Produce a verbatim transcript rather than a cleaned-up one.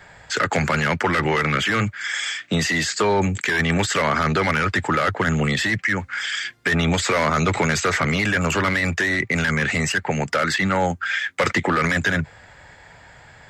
acompañado por la gobernación. Insisto que venimos trabajando de manera articulada con el municipio, venimos trabajando con estas familias, no solamente en la emergencia como tal, sino particularmente en el